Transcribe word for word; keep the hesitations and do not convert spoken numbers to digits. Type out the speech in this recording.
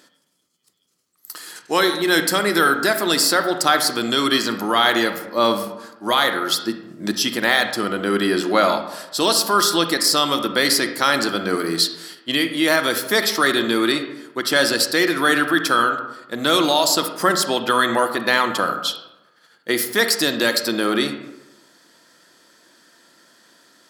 Well, you know, Tony, there are definitely several types of annuities and variety of, of riders that, that you can add to an annuity as well. So let's first look at some of the basic kinds of annuities. You know, you have a fixed rate annuity, which has a stated rate of return and no loss of principal during market downturns. A fixed indexed annuity